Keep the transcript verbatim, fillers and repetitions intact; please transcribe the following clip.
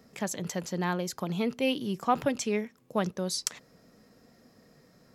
Intencionales con gente y compartir cuentos.